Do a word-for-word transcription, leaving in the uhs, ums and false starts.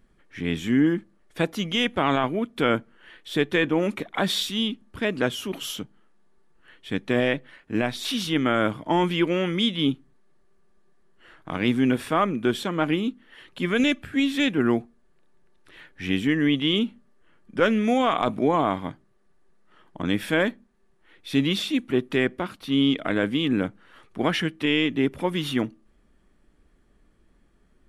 Jésus, fatigué par la route, s'était donc assis près de la source. C'était la sixième heure, environ midi. Arrive une femme de Samarie qui venait puiser de l'eau. Jésus lui dit « Donne-moi à boire ». En effet, ses disciples étaient partis à la ville pour acheter des provisions.